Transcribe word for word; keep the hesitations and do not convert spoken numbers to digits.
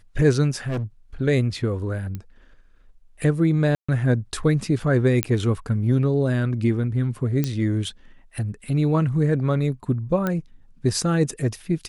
Peasants had plenty of land. Every man had twenty-five acres of communal land given him for his use, and anyone who had money could buy, besides at fifty